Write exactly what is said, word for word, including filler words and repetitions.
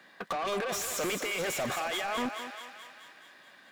कांग्रेस समितेः सभायां